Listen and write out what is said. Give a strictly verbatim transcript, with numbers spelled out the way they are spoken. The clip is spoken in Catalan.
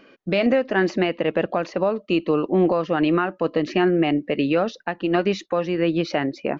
Vendre o transmetre per qualsevol títol un gos o animal potencialment perillós a qui no disposi de llicència.